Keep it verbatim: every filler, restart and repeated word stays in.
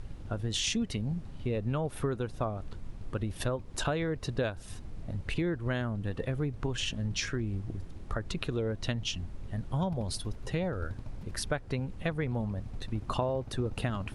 Of his shooting he had no further thought, but he felt tired to death, and peered round at every bush and tree with particular attention, and almost with terror, expecting every moment to be called to account